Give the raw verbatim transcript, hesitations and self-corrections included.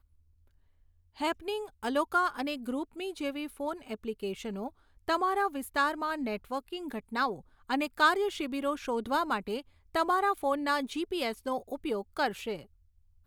Happening, અલોકા અને GroupMe જેવી phone એપ્લિકેશનો તમારા વિસ્તારમાં નેટવર્કિંગ ઘટનાઓ અને કાર્યશિબિરો શોધવા માટે તમારા ફોનના જીપીએસનો ઉપયોગ કરશે.